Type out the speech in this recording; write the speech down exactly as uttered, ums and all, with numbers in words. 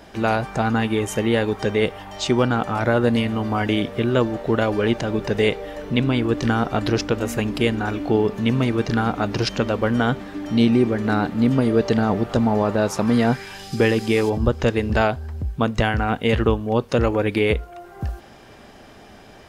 ಎಲ್ಲ ತಾನಾಗೆ ಸರಿಯಾಗುತ್ತದೆ. ಶಿವನ ಆರಾಧನೆಯನ್ನು ಮಾಡಿ ಎಲ್ಲವೂ ಕೂಡ ಒಳಿತಾಗುತ್ತದೆ. ನಿಮ್ಮ ಇವತ್ತಿನ ಅದೃಷ್ಟದ ಸಂಖ್ಯೆ ನಾಲ್ಕು. ನಿಮ್ಮ ಇವತ್ತಿನ ಅದೃಷ್ಟದ ಬಣ್ಣ ನೀಲಿ ಬಣ್ಣ. ನಿಮ್ಮ ಇವತ್ತಿನ ಉತ್ತಮವಾದ ಸಮಯ ಬೆಳಗ್ಗೆ ಒಂಬತ್ತರಿಂದ ಮಧ್ಯಾಹ್ನ ಎರಡು ಮೂವತ್ತರವರೆಗೆ.